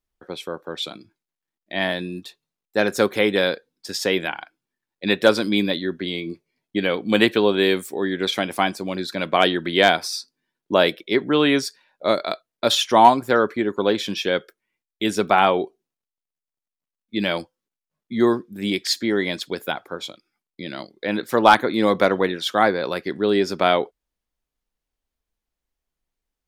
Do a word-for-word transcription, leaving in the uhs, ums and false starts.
purpose for a person, and that it's okay to to say that. And it doesn't mean that you're being, you know, manipulative or you're just trying to find someone who's going to buy your B S. Like, it really is a, a strong therapeutic relationship is about, you know, your the experience with that person, you know, and for lack of, you know, a better way to describe it, like, it really is about